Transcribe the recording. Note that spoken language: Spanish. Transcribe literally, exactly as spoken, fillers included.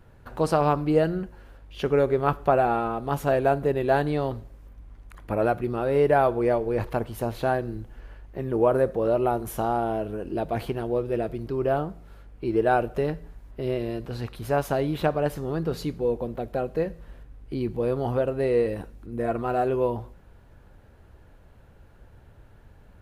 Las cosas van bien, yo creo que más para más adelante en el año, para la primavera, voy a, voy a estar quizás ya en, en lugar de poder lanzar la página web de la pintura y del arte. Eh, entonces quizás ahí ya para ese momento sí puedo contactarte y podemos ver de, de armar algo